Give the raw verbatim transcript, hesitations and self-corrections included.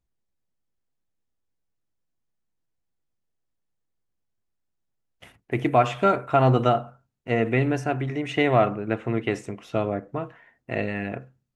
Peki başka Kanada'da e, benim mesela bildiğim şey vardı. Lafını kestim, kusura bakma. E,